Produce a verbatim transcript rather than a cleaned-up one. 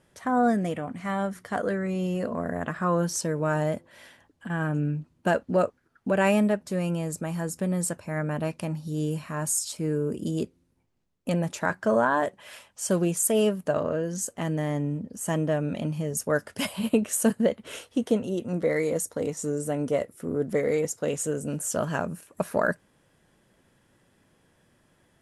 tell and they don't have cutlery or at a house or what. Um, but what what I end up doing is my husband is a paramedic and he has to eat in the truck a lot. So we save those and then send them in his work bag so that he can eat in various places and get food various places and still have a fork.